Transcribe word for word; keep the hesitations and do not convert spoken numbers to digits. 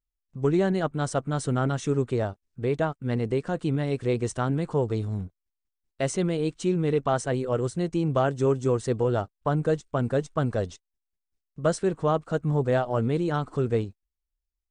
बुढ़िया ने अपना सपना सुनाना शुरू किया। बेटा, मैंने देखा कि मैं एक रेगिस्तान में खो गई हूँ। ऐसे में एक चील मेरे पास आई और उसने तीन बार जोर जोर से बोला, पंकज पंकज पंकज। बस फिर ख्वाब खत्म हो गया और मेरी आंख खुल गई।